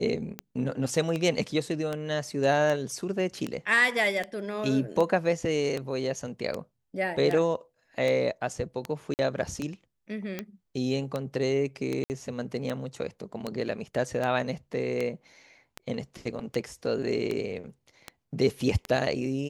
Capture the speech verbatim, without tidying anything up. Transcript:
Em, no, no sé muy bien, es que yo soy de una ciudad al sur de Chile Ah, ya, ya, tú no. y pocas veces voy a Santiago, Ya, ya. pero eh, hace poco fui a Brasil Ujú. y encontré que se mantenía mucho esto, como que la amistad se daba en este, en este contexto de, de fiesta y